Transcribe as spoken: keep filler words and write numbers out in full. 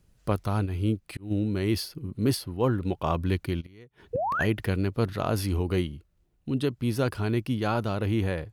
پتہ نہیں کیوں میں اس مس ورلڈ مقابلے کے لیے ڈائٹ کرنے پر راضی ہو گئی۔ مجھے پیزا کھانے کی یاد آ رہی ہے۔